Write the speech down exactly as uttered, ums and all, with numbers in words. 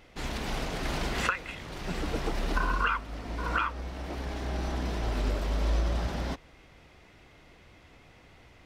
Thank you. Row, row.